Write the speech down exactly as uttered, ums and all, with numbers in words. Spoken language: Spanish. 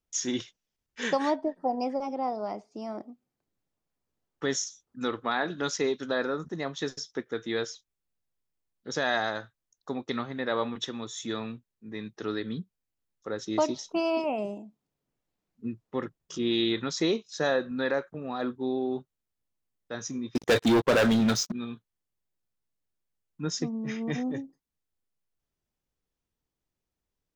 Sí, ¿Cómo te fue en esa graduación? pues normal, no sé, pues la verdad no tenía muchas expectativas. O sea, como que no generaba mucha emoción dentro de mí, por así ¿Por decirse. qué? Porque, no sé, o sea, no era como algo tan significativo para mí, no, no, no sé. Mm,